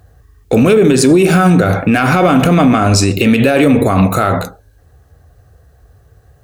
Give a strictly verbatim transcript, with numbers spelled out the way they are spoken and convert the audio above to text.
Omwebembezi w'ihanga naha abantu amamanzi emidaali omu kwa mukaaga.